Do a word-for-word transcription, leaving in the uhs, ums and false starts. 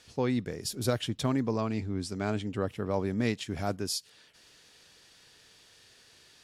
employee base. It was actually Tony Baloney, who is the managing director of L V M H, who had this